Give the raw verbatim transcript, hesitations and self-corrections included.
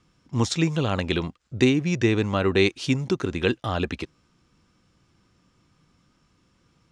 മുസ്ലീങ്ങളാണെങ്കിലും ദേവീദേവന്മാരുടെ ഹിന്ദു കൃതികൾ ആലപിക്കുന്നു.